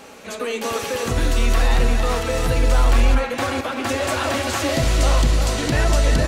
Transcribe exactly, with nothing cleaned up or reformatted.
Screen goes fizz, he's bad and he's broke, bitch. Think about me, making money, fucking tears. I don't give a shit. Oh, you never get